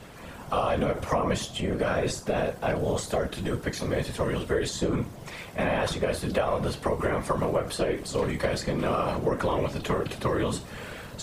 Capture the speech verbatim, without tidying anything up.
Uh, I know I promised you guys that I will start to do Pixelmania tutorials very soon, and I asked you guys to download this program from my website so you guys can uh, work along with the tutorials.